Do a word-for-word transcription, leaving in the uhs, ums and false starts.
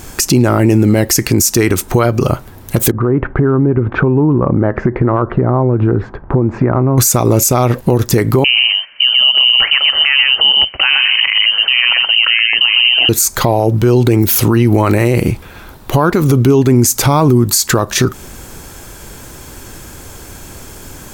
sixty-nine in the Mexican state of Puebla. At the Great Pyramid of Cholula, Mexican archaeologist Ponciano Salazar Ortega it's called Building three one A. Part of the building's talud structure